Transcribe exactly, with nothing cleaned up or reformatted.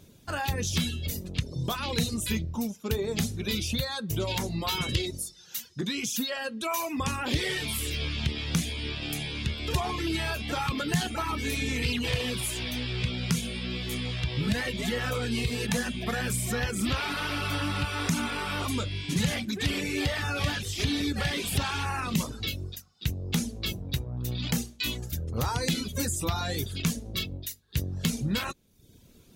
Balím si kufry, když je doma hic. Když je doma hic, to mě tam nebaví nic. Nedělní deprese znám, někdy je lepší bejt sám. Life is life. Na